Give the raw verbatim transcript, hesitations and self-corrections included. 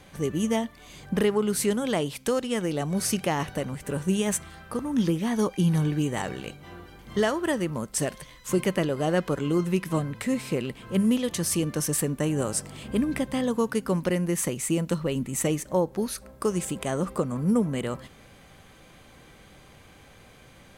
de vida, revolucionó la historia de la música hasta nuestros días con un legado inolvidable. La obra de Mozart fue catalogada por Ludwig von Köchel en mil ochocientos sesenta y dos, en un catálogo que comprende seiscientos veintiséis opus codificados con un número.